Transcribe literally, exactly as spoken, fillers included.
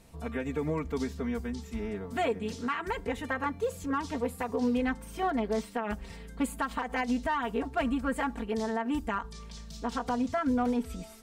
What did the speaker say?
Ha gradito molto questo mio pensiero. Vedi, ma a me è piaciuta tantissimo anche questa combinazione, questa, questa fatalità, che io poi dico sempre che nella vita la fatalità non esiste.